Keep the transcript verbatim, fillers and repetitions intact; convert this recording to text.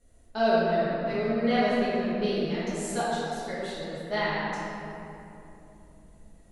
Oh no, they would never think of me under such a description as that.